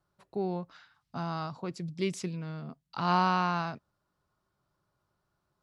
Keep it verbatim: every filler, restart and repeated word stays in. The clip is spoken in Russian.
а, хоть и длительную, а